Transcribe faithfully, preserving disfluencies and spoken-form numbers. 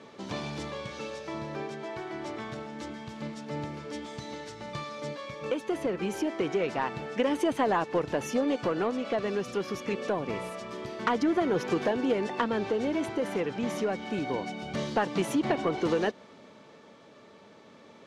Este servicio te llega gracias a la aportación económica de nuestros suscriptores. Ayúdanos tú también a mantener este servicio activo. Participa con tu donativo.